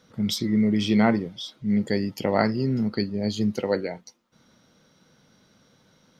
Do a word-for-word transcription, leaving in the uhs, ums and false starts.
Que en siguin originàries, ni que hi treballin o que hi hagin treballat.